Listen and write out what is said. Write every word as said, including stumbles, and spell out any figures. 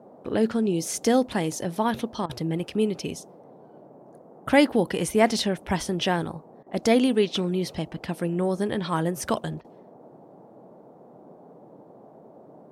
but local news still plays a vital part in many communities. Craig Walker is the editor of Press and Journal, a daily regional newspaper covering Northern and Highland Scotland.